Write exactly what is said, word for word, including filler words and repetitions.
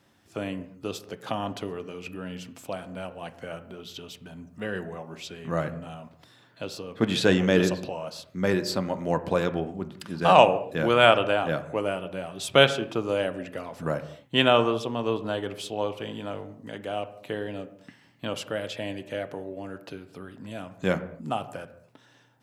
thing, this, the contour of those greens flattened out like that has just been very well received. Right. And, um, as a, would you say you made it, a plus. made it somewhat more playable? Would, is that, oh, yeah. without a doubt. Yeah. Without a doubt, especially to the average golfer. Right. You know, there's some of those negative slopes, you know, a guy carrying a, you know, scratch handicap or one or two, three, you know. Yeah. Not that